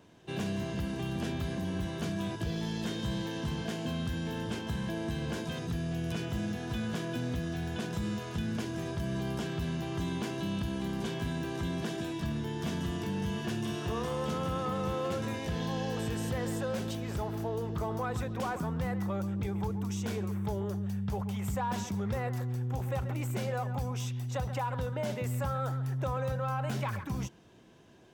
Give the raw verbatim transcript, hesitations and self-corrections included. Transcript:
Quand moi je dois en être, mieux vaut toucher le fond pour qu'ils sachent où me mettre, pour faire plisser leur bouche. J'incarne mes dessins dans le noir des cartouches.